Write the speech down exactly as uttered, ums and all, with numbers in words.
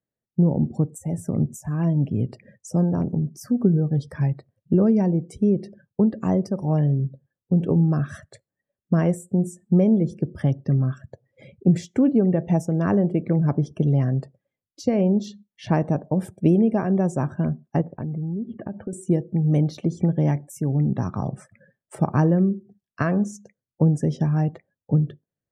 nur um Prozesse und Zahlen geht, sondern um Zugehörigkeit, Loyalität und alte Rollen und um Macht, meistens männlich geprägte Macht. Im Studium der Personalentwicklung habe ich gelernt, Change scheitert oft weniger an der Sache als an den nicht adressierten menschlichen Reaktionen darauf. Vor allem Angst, Unsicherheit und